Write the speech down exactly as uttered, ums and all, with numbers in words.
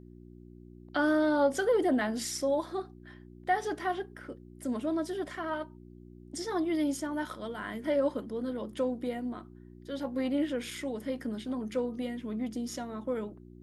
呃，这个有点难说，但是它是可怎么说呢？就是它，就像郁金香在荷兰，它也有很多那种周边嘛，就是它不一定是树，它也可能是那种周边，什么郁金香啊，或者